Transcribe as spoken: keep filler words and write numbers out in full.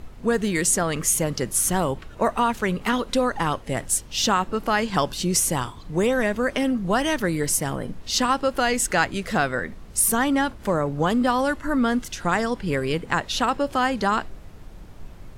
Whether you're selling scented soap or offering outdoor outfits, Shopify helps you sell. Wherever and whatever you're selling, Shopify's got you covered. Sign up for a one dollar per month trial period at Shopify dot com.